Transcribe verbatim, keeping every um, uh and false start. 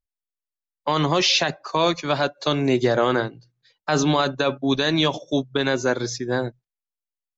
آنها شکاک و حتی نگرانند، از مودب بودن یا خوب به نظر رسیدن.